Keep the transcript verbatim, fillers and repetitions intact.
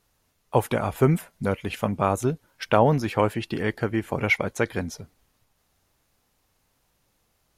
Auf der A fünf, nördlich von Basel, stauen sich häufig die Lkw vor der Schweizer Grenze.